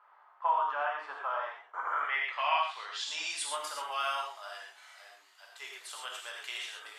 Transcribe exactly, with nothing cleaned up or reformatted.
Apologize if I may cough or sneeze once in a while. I, I'm, I'm taking so much medication that maybe